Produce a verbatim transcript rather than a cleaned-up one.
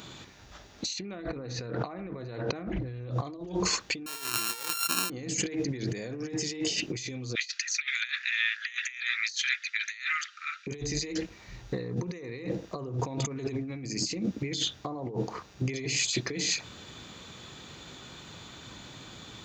Şimdi arkadaşlar aynı bacaktan e, analog pinler oluyor. Niye? Sürekli bir değer üretecek. Işığımızın şiddetine göre e, değerimiz sürekli bir değer üretecek. E, bu değeri alıp kontrol edebilmemiz için bir analog giriş çıkış